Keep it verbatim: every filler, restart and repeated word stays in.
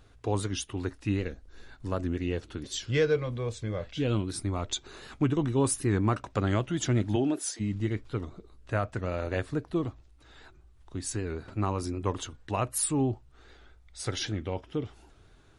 pozorištu Lektire, Vladimir Jeftović. Jedan od osnivača. Jedan od osnivača. Moj drugi gost je Marko Panajotović, on je glumac i direktor teatra Reflektor, koji se nalazi na Dorćevom placu, svršeni doktor.